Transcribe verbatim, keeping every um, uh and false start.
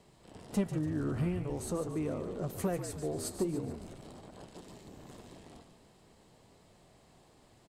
temper your handle so it'll be a, a flexible steel.